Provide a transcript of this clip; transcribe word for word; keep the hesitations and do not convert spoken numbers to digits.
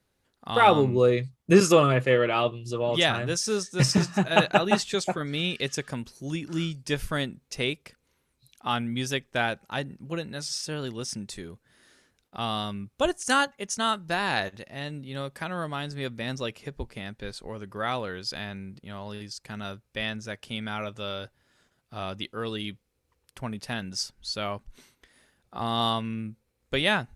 Probably. Um, this is one of my favorite albums of all yeah, time. Yeah, this is this is uh, at least just for me, it's a completely different take on music that I wouldn't necessarily listen to. Um, but it's not it's not bad, and you know, it kind of reminds me of bands like Hippocampus or the Growlers, and you know, all these kind of bands that came out of the uh, the early twenty tens. So, um, but yeah,